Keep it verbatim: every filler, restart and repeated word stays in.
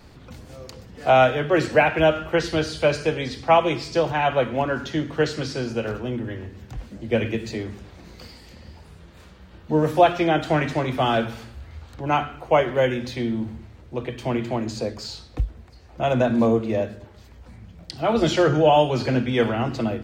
Uh, everybody's wrapping up Christmas festivities. You probably still have like one or two Christmases that are lingering you got to get to. We're reflecting on twenty twenty-five. We're not quite ready to look at twenty twenty-six. Not in that mode yet. I wasn't sure who all was going to be around tonight.